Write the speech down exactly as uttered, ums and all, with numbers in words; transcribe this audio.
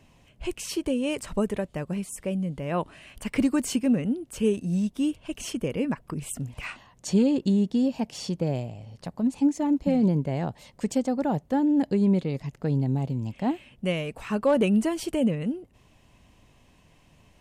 핵시대에 접어들었다고 할 수가 있는데요. 자, 그리고 지금은 제이 기 핵시대를 맞고 있습니다. 제이 기 핵시대, 조금 생소한 표현인데요. 구체적으로 어떤 의미를 갖고 있는 말입니까? 네, 과거 냉전 시대는